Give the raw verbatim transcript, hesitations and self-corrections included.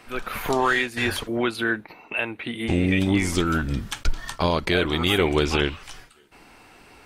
The craziest wizard N P E. Wizard. Oh, good. We need a wizard.